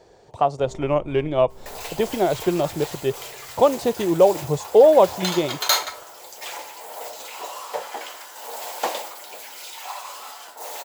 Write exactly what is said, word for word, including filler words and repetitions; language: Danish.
presser deres lønninger op. Og det er jo fint, at spillerne også med på det. Grunden til, at det er ulovligt hos Overwatch-ligaen,